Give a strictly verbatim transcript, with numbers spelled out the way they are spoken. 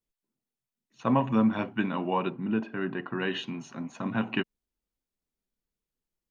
Some of them have been awarded military decorations and some have given